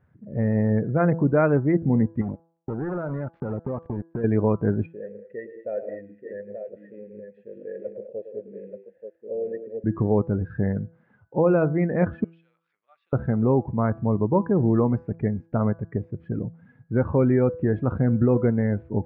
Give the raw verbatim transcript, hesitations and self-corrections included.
והנקודה הרביעית, מוניטין. סביר להניח שהלקוח ירצה לראות איזה שהם case studies, מוצלחים של לקוחות של או לקרוא ביקורות עליכם, או להבין איכשהו שהחברה שלכם לא הוקמה אתמול בבוקר והוא לא מסכן סתם את הכסף שלו. זה יכול להיות כי יש לכם בלוג ענף, או